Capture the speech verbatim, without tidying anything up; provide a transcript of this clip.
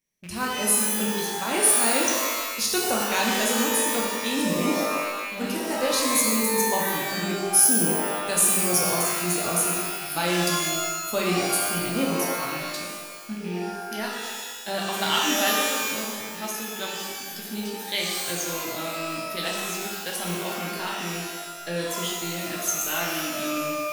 Tag essen und ich weiß halt, stimmt doch gar nicht, also magst du doch eh nicht. Und Kim Kardashian ist wenigstens offen und gibt zu, dass sie nur so aussieht, wie sie aussieht, weil die voll den extremen Ernährungsplan hatte. Mhm. Ja, äh, auf eine Art und Weise hast du, glaube ich, definitiv recht. Also ähm, vielleicht ist es wirklich besser, mit offenen Karten äh, zu spielen, als zu sagen, ähm,